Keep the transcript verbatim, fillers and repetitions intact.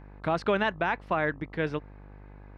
Costco, and that backfired because